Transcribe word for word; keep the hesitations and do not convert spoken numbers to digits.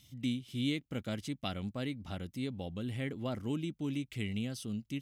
D ही एक प्रकारची पारंपारीक भारतीय बॉबलहेड वा रोली पोली खेळणी आसून ती